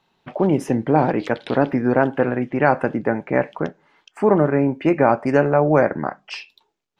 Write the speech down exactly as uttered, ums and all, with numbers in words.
Alcuni esemplari catturati durante la ritirata di Dunkerque furono reimpiegati dalla Wehrmacht.